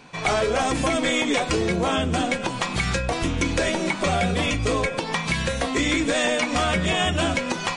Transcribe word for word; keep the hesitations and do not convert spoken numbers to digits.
A la familia cubana, tempranito y de mañana.